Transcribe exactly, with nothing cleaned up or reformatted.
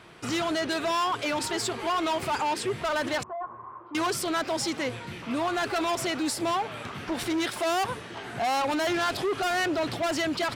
On se dit on est devant et on se fait surprendre enfin, ensuite par l'adversaire qui hausse son intensité. Nous on a commencé doucement pour finir fort. Euh, on a eu un trou quand même dans le troisième quart